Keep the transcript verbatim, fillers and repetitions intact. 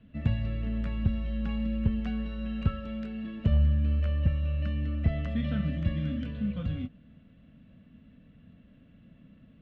수입산 돼지고기는 유통 과정이